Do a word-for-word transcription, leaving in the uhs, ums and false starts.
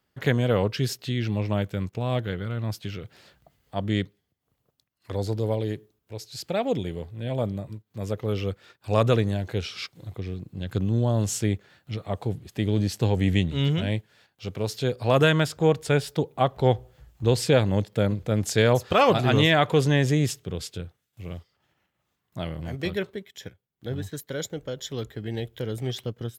v akej miere očistíš možno aj ten tlak, aj verejnosti, že aby rozhodovali proste spravodlivo. Nie len na, na základe, že hľadali nejaké, akože nejaké nuancy, že ako tých ľudí z toho vyviniť. Mm-hmm. Hej? Že proste hľadajme skôr cestu, ako dosiahnuť ten, ten cieľ a, a nie ako z nej zísť proste. Že, neviem, no, bigger tak. Picture. Mne by sa strašne páčilo, keby niekto rozmýšľa proste